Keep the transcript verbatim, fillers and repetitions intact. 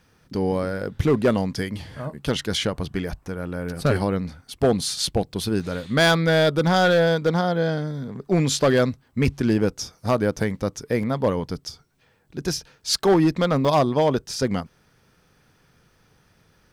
då eh, plugga någonting. Ja. Kanske ska köpas biljetter eller att vi har en sponsspot och så vidare. Men eh, den här, den här eh, onsdagen, mitt i livet, hade jag tänkt att ägna bara åt ett lite skojigt men ändå allvarligt segment.